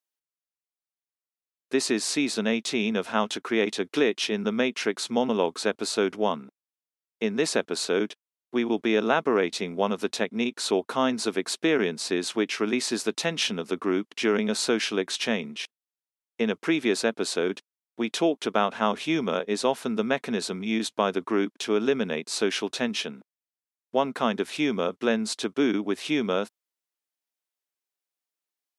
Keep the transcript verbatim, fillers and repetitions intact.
This is Season eighteen of How to Create a Glitch in the Matrix Monologues Episode one. In this episode, we will be elaborating one of the techniques or kinds of experiences which releases the tension of the group during a social exchange. In a previous episode, we talked about how humor is often the mechanism used by the group to eliminate social tension. One kind of humor blends taboo with humor